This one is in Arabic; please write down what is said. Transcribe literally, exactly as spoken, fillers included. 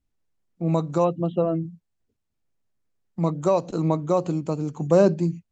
ومجات مثلا. مجات المجات اللي بتاعت الكوبايات دي.